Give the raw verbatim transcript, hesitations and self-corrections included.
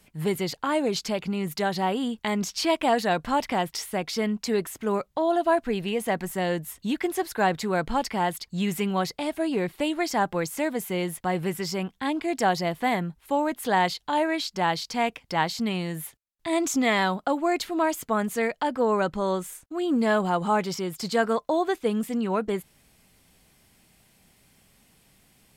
Visit irish tech news dot I E and check out our podcast section to explore all of our previous episodes. You can subscribe to our podcast using whatever your favourite app or service is by visiting anchor.fm forward slash Irish dash tech dash news. And now, a word from our sponsor, Agorapulse. We know how hard it is to juggle all the things in your business.